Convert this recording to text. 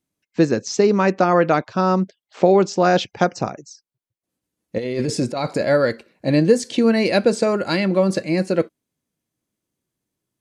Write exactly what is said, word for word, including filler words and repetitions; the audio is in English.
Visit savemythyroid.com forward slash peptides. Hey, this is Doctor Eric, and in this Q and A episode, I am going to answer the